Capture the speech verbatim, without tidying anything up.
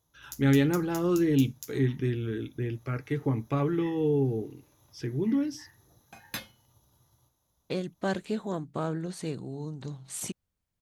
Me habían hablado del, el- del, del Parque Juan Pablo segundo, ¿es? El Parque Juan Pablo segundo. Sí,